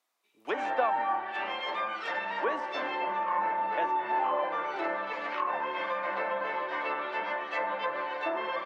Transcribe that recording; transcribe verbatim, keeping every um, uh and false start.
Wisdom. Wisdom is